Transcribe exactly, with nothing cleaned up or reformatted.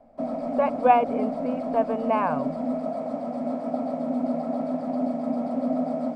Set red in C seven now.